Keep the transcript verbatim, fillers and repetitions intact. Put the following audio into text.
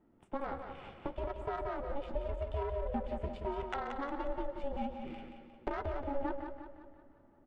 Stala. Tak je napsána dnešní jazyky, dobře sečté a zároveň příběh. Právě na ten rok